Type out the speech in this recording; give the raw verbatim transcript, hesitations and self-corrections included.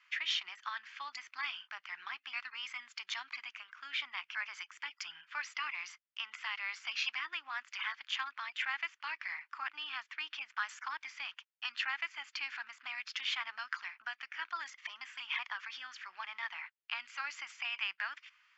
Nutrition is on full display, but there might be other reasons to jump to the conclusion that Carrot is expecting. For starters, insiders say she badly wants to have a child by Travis Barker. Courtney has three kids by Scott Disick, and Travis has two from his marriage to Shanna Moakler. But the couple is famously head over heels for one another, and sources say they both